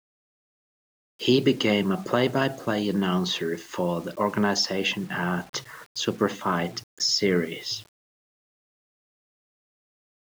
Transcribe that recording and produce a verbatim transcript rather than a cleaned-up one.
He became a play-by-play announcer for the organization at Superfight Series.